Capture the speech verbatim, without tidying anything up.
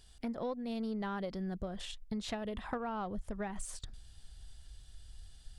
And old Nanny nodded in the bush and shouted hurrah with the rest.